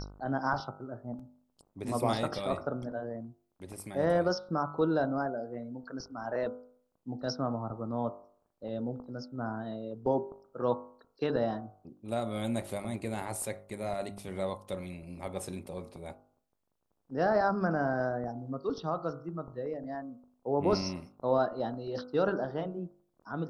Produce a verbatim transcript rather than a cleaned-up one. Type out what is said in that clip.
انا اعشق الاغاني. ما بتسمع ايه بعشقش طيب؟ اكتر من الاغاني. بتسمع ايه آه طيب؟ بسمع كل انواع الاغاني، ممكن اسمع راب، ممكن اسمع مهرجانات، آه ممكن اسمع آه بوب روك كده يعني. لا بما انك فاهمان كده، أنا حاسك كده ليك في الراب اكتر من الهجس اللي انت قلته ده. لا يا عم، انا يعني ما تقولش هجس دي مبدئيا يعني. هو بص، امم. هو يعني اختيار الاغاني عامل